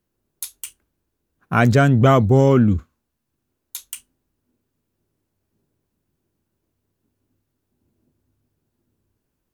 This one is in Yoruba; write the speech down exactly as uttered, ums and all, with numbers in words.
Ajá ń gbá bọ́ọ̀lù.